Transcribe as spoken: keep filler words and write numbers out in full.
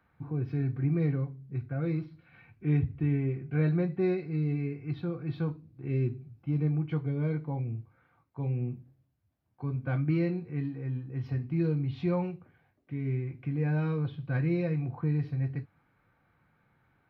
lujo de ser el primero esta vez. Este, realmente eh, eso, eso eh, tiene mucho que ver con, con, con también el, el, el sentido de misión que, que le ha dado a su tarea y mujeres en este